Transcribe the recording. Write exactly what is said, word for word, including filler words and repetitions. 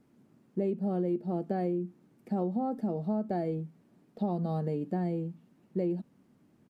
利婆利婆帝，求呵求呵帝，陀羅尼帝，利